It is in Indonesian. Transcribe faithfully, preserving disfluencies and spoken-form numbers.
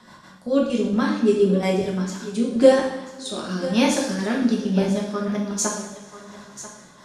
Aku di rumah jadi belajar masak juga, soalnya sekarang jadi banyak konten masak.